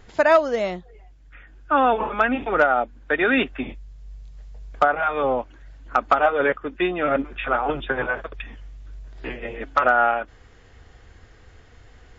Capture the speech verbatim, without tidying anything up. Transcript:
fraude? No, maniobra periodística. Parado, ha parado el escrutinio anoche a las once de la noche eh, para